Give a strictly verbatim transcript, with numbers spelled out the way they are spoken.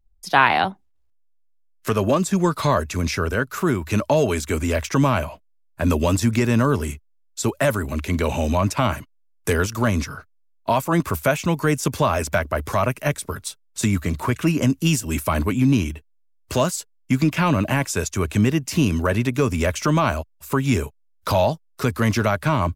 style. For the ones who work hard to ensure their crew can always go the extra mile, and the ones who get in early so everyone can go home on time, there's Grainger, offering professional-grade supplies backed by product experts so you can quickly and easily find what you need. Plus, you can count on access to a committed team ready to go the extra mile for you. Call, click Grainger dot com,